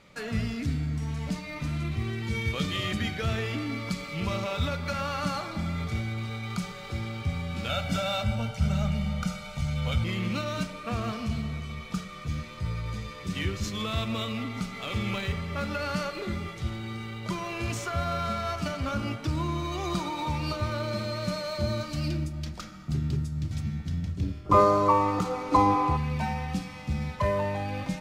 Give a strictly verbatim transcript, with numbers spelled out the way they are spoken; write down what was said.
Pag-ibig ay mahalaga na dapat lang pag-ingatan. Diyos lamang ang may alam kung saan ang hantungan.